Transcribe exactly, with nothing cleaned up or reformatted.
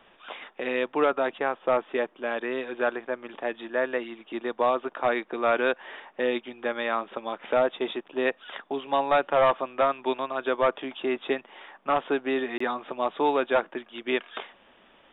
e, buradaki hassasiyetleri, özellikle mültecilerle ilgili bazı kaygıları e, gündeme yansımakta. Çeşitli uzmanlar tarafından bunun acaba Türkiye için nasıl bir yansıması olacaktır gibi